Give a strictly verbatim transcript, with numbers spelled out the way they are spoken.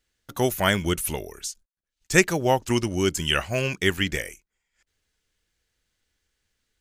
Go find wood floors. Take a walk through the woods in your home every day.